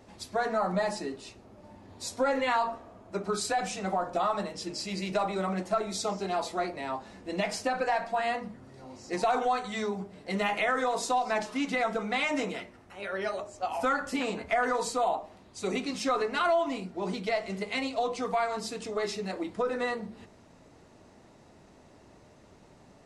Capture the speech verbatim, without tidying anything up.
spreading our message, spreading out the perception of our dominance in C Z W. And I'm going to tell you something else right now. The next step of that plan is I want you in that aerial assault match. D J, I'm demanding it. Aerial assault. thirteen, aerial assault. So he can show that not only will he get into any ultra-violent situation that we put him in,